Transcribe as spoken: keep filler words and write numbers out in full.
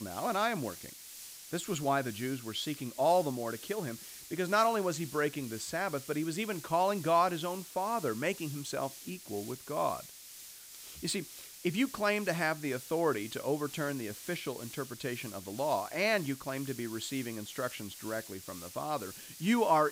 now, and I am working." This was why the Jews were seeking all the more to kill him, because not only was he breaking the Sabbath, but he was even calling God his own Father, making himself equal with God. You see, if you claim to have the authority to overturn the official interpretation of the law, and you claim to be receiving instructions directly from the Father, you are